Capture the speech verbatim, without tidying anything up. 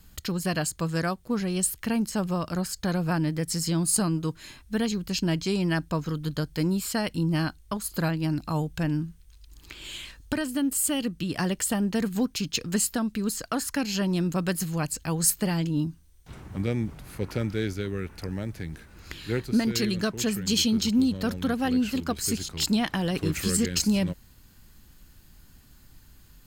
Odczuł zaraz po wyroku, że jest krańcowo rozczarowany decyzją sądu. Wyraził też nadzieję na powrót do tenisa i na Australian Open. Prezydent Serbii Aleksander Vučić wystąpił z oskarżeniem wobec władz Australii. Męczyli go przez dziesięć dni, torturowali nie tylko psychicznie, ale i fizycznie.